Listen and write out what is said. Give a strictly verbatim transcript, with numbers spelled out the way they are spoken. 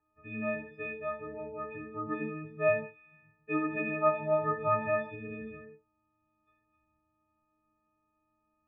The United States after World War Two proved its success. It was in a much longer podcast series.